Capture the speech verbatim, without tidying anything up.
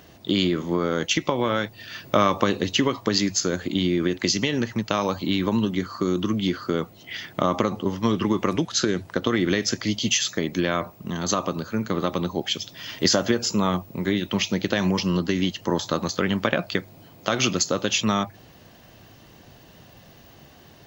и в чиповой, чиповых позициях, и в редкоземельных металлах, и во многих других, в многой другой продукции, которая является критической для западных рынков и западных обществ. И, соответственно, говорить о том, что на Китай можно надавить просто в одностороннем порядке, также достаточно